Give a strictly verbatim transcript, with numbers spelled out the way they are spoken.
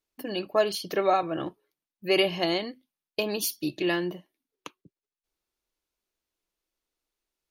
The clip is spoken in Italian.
nei quali si trovavano Vere Heen e Miss Pigland.